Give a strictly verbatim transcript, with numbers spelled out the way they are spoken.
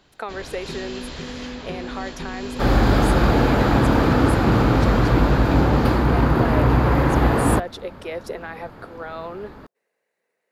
conversations and hard times. It's been such a gift, and I have grown